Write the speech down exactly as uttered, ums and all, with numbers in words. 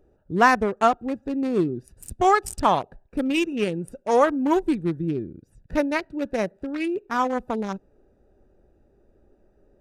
Lather up with the news, sports talk, comedians, or movie reviews. Connect with that three-hour philosophy.